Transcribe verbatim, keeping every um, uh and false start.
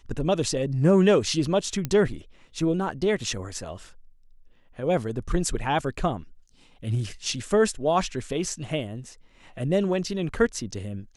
But the mother said, "No, no, she is much too dirty. She will not dare to show herself." However, the prince would have her come, and he, she first washed her face and hands, and then went in and curtsied to him,